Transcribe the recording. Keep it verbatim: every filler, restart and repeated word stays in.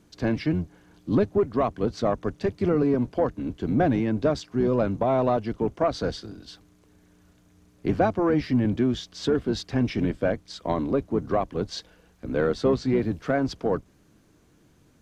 tension, liquid droplets are particularly important to many industrial and biological processes. Evaporation-induced surface tension effects on liquid droplets and their associated transport